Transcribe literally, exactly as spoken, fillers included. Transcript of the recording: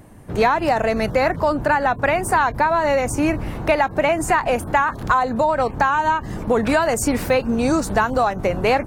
Diaria arremeter contra la prensa, acaba de decir que la prensa está alborotada, volvió a decir fake news, dando a entender